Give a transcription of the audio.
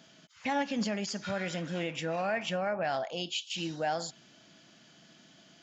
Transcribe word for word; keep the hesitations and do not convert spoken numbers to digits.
Pelican's early supporters included George Orwell, H G Wells,